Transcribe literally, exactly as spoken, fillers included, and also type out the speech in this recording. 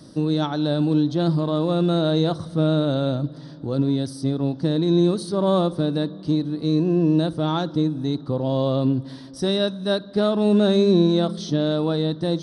يعلم الجهر وما يخفى ونيسرك لليسرى فذكر إن نفعت الذكرى سيذكر من يخشى ويتجنبها